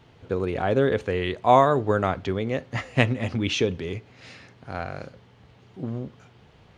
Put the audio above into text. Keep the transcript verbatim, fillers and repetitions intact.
ability either. If they are, we're not doing it, and, and we should be. Uh,